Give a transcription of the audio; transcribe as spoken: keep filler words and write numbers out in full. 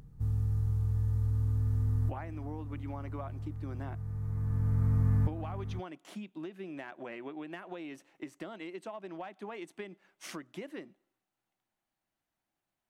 Why in the world would you want to go out and keep doing that? Well, why would you want to keep living that way when that way is, is done? It's all been wiped away. It's been forgiven.